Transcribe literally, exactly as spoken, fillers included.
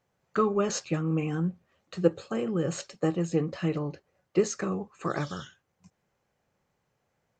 Go west young man to the playlist that is entitled Disco Forever.